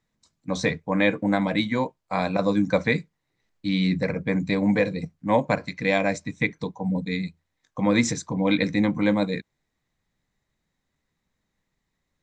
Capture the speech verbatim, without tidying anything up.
no sé, poner un amarillo al lado de un café y de repente un verde, ¿no? Para que creara este efecto como de, como dices, como él, él tiene un problema de